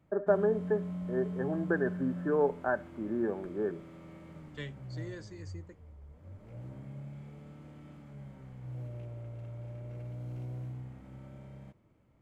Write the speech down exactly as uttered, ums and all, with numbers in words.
Ciertamente eh, es un beneficio adquirido, Miguel. Sí, sí, sí, sí. Te...